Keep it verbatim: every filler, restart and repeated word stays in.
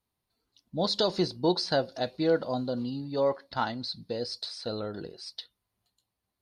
Most of his books have appeared on the New York Times Best Seller list.